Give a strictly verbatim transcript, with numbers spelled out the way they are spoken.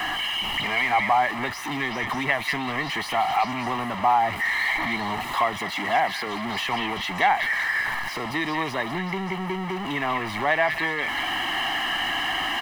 You know what I mean? I'll buy, let's, you know, like we have similar interests. I, I'm willing to buy, you know, cards that you have. So, you know, show me what you got. So, dude, it was like ding, ding, ding, ding, ding. You know, it was right after